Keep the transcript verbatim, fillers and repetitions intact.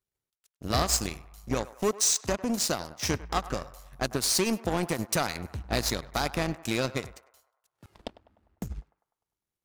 Lastly, your foot's stepping sound should occur at the same point in time as your backhand clear hit.